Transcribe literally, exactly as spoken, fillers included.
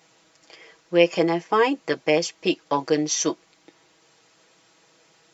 Where Can I Find The Best Pig Organ Soup